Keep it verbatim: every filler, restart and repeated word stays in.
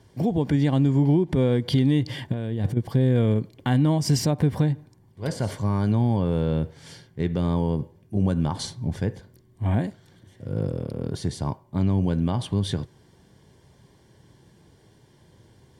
groupe, on peut dire un nouveau groupe euh, qui est né euh, il y a à peu près euh, un an, c'est ça à peu près ? Ouais, ça fera un an euh, et ben, au, au mois de mars, en fait. Ouais. Euh, c'est ça, un an au mois de mars. Ouais, on s'est